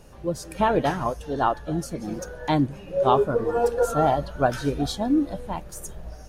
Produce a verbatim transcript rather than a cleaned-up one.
was carried out without incident and the government said radiation effects